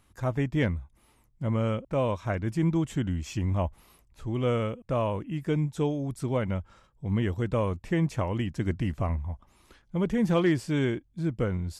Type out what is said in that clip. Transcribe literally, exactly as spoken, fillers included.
咖啡店。那么到海的京都去旅行哈，除了到伊根舟屋之外呢，我们也会到天桥立这个地方哈。那么天桥立是日本